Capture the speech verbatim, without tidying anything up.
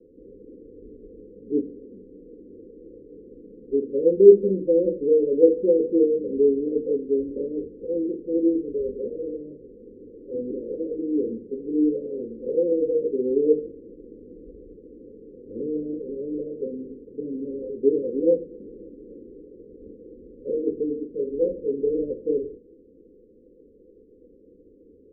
The foundation class where the workshop is and the work of the all the studies about Anna and Abby and Sabrina and all of that, they work. And all that, and then uh, they have left. All the students have left, and then I said,